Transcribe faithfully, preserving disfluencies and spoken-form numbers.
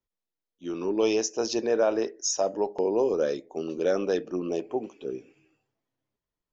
Junuloj estas ĝenerale sablokoloraj kun grandaj brunaj punktoj.